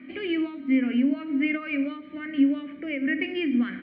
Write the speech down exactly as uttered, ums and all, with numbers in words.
to u of zero. u of zero, u of one, u of two, everything is one.